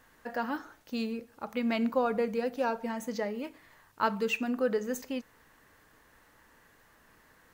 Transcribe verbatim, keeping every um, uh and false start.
कहा कि अपने मैन को ऑर्डर दिया कि आप यहाँ से जाइए, आप दुश्मन को रेजिस्ट कीजिए।